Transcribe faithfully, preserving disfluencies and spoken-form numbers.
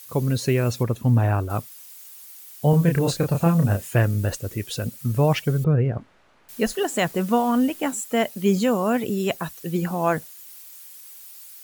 kommunicera, svårt att få med alla. Om vi då ska ta fram de här fem bästa tipsen, var ska vi börja? Jag skulle säga att det vanligaste vi gör är att vi har